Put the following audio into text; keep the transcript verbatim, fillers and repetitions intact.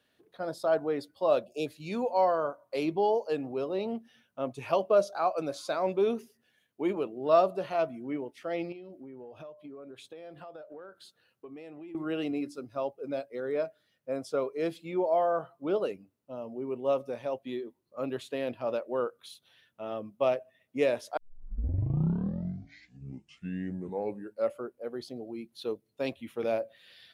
kind of sideways plug. If you are able and willing um, to help us out in the sound booth, we would love to have you. We will train you. We will help you understand how that works. But man, we really need some help in that area. And so if you are willing, um, we would love to help you understand how that works. Um, but yes, I team and all of your effort every single week. So thank you for that.